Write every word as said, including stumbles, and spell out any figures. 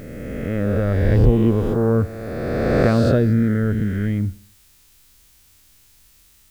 I told you before, downsizing the American dream.